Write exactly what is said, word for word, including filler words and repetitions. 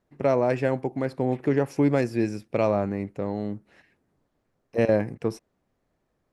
pra lá já é um pouco mais comum, porque eu já fui mais vezes pra lá, né? Então, é, então